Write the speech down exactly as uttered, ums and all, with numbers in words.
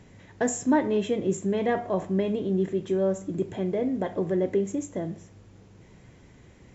A smart nation is made up of many individuals independent but overlapping systems